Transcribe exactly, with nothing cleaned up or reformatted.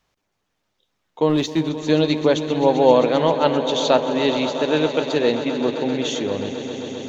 Con l'istituzione di questo nuovo organo hanno cessato di esistere le precedenti due commissioni.